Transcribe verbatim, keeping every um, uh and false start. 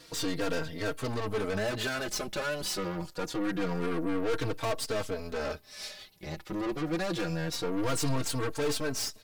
So you gotta you gotta put a little bit of an edge on it sometimes. So that's what we're doing. We're we're working the pop stuff, and uh, you had to put a little bit of an edge on there. So we went some with some replacements.